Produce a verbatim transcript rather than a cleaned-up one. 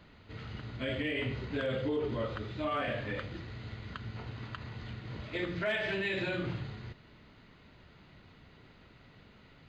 against the bourgeois society. Impressionism